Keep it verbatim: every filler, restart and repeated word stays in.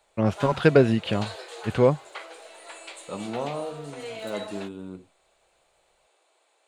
Pour l'instant, très basique, hein. Et toi? Bah, moi, bah, de